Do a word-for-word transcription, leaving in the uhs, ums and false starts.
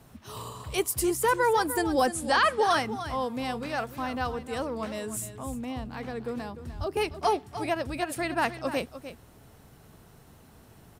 It's two it's separate two ones, then what's, then what's that, that one? one? Oh man, we gotta find out what the other one is. Oh man, I gotta go now. Okay, oh, we gotta we gotta trade it back. Okay. Okay.